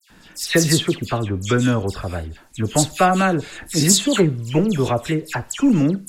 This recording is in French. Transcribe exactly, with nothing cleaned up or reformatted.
Celles et ceux qui parlent de bonheur au travail ne pensent pas à mal, mais il serait bon de rappeler à tout le monde